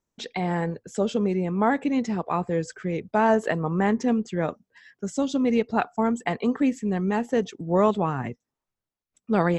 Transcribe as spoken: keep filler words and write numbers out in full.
and social media marketing to help authors create buzz and momentum throughout the social media platforms and increasing their message worldwide. Lori